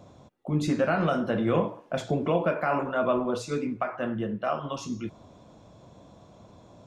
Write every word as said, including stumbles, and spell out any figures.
Considerant l'anterior, es conclou que cal una avaluació d'impacte ambiental no simplificada.